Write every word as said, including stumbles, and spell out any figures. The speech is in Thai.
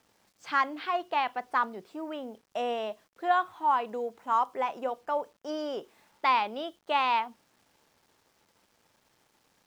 ฉันให้แกประจำอยู่ที่วิง เอ เพื่อคอยดูพร็อพและยกเก้าอี้แต่นี่แก